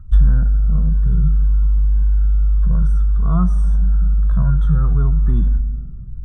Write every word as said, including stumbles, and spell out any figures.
will be plus plus, counter will be